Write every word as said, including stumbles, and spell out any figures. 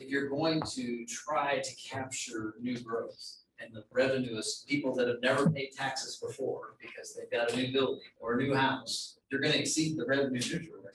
if you're going to try to capture new growth and the revenue is people that have never paid taxes before because they've got a new building or a new house, you're going to exceed the revenue neutral rate.